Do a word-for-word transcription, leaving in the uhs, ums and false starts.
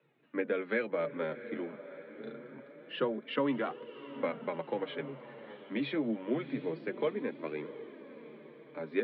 מדלבר, כאילו, showing up במקום השני. מי שהוא מולטי ועושה כל מיני דברים, אז